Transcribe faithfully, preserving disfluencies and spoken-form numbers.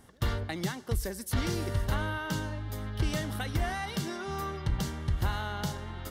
And Yankel says it's me. I, ki em chayenu.